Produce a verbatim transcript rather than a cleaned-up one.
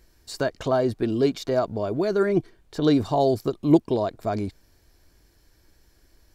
So that clay's been leached out by weathering to leave holes that look like fuggy.